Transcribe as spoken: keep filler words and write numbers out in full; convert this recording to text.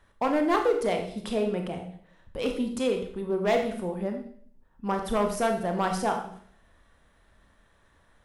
On another day he came again, but if he did, we were ready for him, my twelve sons and myself.